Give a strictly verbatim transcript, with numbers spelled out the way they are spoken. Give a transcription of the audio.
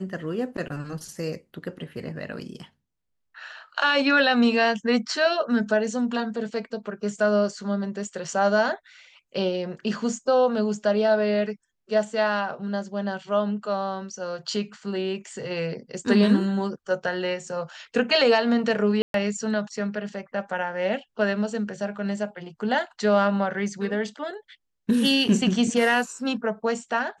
rubia, pero no sé, ¿tú qué prefieres ver hoy día? Ay, hola amigas. De hecho, me parece un plan perfecto porque he estado sumamente estresada em, y justo me gustaría ver ya sea unas buenas rom-coms o chick flicks. Eh, estoy en un Ujú. mood total de eso. Creo que Legalmente Rubia es una opción perfecta para ver. Podemos empezar con esa película. Yo amo a Reese Witherspoon y si quisieras mi propuesta,